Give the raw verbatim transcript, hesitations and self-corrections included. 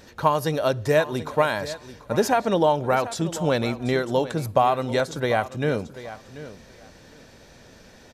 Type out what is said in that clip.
causing a deadly crash. Now, this happened along Route two twenty near Locust Bottom yesterday afternoon.